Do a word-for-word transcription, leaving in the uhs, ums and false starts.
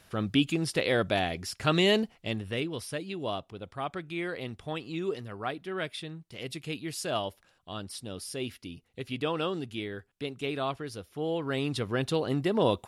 From beacons to airbags, come in and they will set you up with the proper gear and point you in the right direction to educate yourself on snow safety. If you don't own the gear, Bentgate offers a full range of rental and demo equipment